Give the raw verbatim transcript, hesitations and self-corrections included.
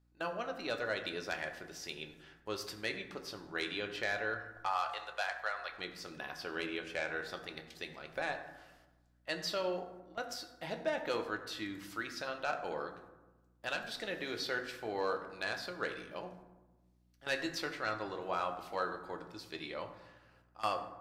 Now, one of the other ideas I had for the scene was to maybe put some radio chatter uh, in the background, like maybe some NASA radio chatter or something interesting like that. And so let's head back over to freesound dot org, and I'm just going to do a search for NASA radio. And I did search around a little while before I recorded this video. Um,